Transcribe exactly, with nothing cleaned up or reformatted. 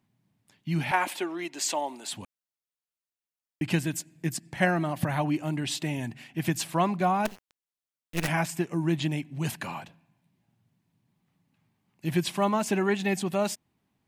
You have to read the psalm this way because it's it's paramount for how we understand. If it's from God, it has to originate with God. If it's from us, it originates with us.